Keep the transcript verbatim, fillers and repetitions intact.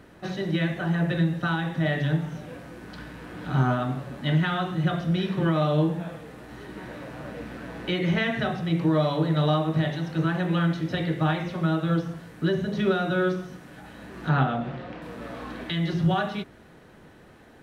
Yes, I have been in five pageants, um, and how has it helped me grow? It has helped me grow in a lot of the pageants because I have learned to take advice from others, listen to others, um, and just watching